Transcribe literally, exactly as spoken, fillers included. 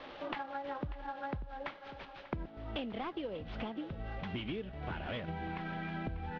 En Radio Euskadi, Vivir para Ver.